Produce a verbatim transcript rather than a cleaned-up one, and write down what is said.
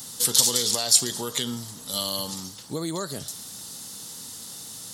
For a couple of days last week working. Um, Where were you working?